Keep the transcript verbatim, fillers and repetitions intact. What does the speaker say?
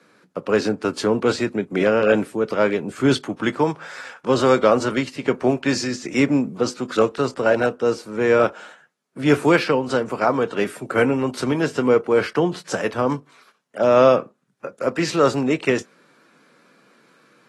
eine Präsentation passiert mit mehreren Vortragenden fürs Publikum. Was aber ganz ein wichtiger Punkt ist, ist eben, was du gesagt hast, Reinhard, dass wir, wir Forscher uns einfach auch mal treffen können und zumindest einmal ein paar Stunden Zeit haben, äh, ein bisschen aus dem Nähkästchen